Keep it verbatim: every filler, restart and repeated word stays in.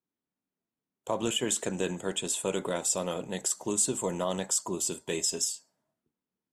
Publishers can then purchase photographs on an exclusive or non-exclusive basis.